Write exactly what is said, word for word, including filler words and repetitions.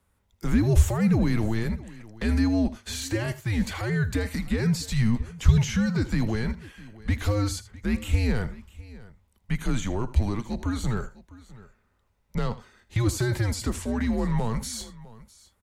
They will find a way to win, and they will stack the entire deck against you to ensure that they win because they can. Because you're a political prisoner. Now, he was sentenced to forty-one months